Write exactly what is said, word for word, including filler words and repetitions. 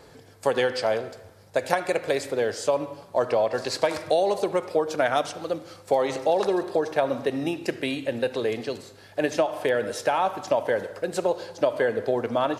for their child, that can't get a place for their son or daughter, despite all of the reports, and I have some of them for you, all of the reports telling them they need to be in Little Angels. And it's not fair on the staff, it's not fair on the principal, it's not fair on the board of management.